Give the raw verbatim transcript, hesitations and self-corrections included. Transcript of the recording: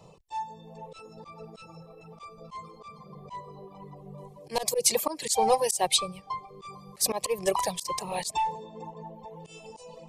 На твой телефон пришло новое сообщение. Посмотри, вдруг там что-то важное.